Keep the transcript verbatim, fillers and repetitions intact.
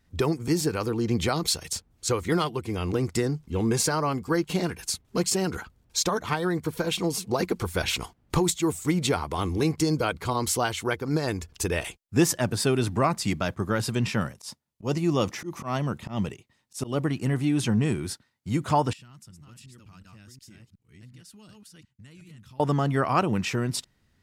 don't visit other leading job sites. So if you're not looking on LinkedIn, you'll miss out on great candidates like Sandra. Start hiring professionals like a professional. Post your free job on linkedin dot com slash recommend today. This episode is brought to you by Progressive Insurance. Whether you love true crime or comedy, celebrity interviews or news, you call the shots on what's in your podcast. And guess what? Now you can call them on your auto insurance.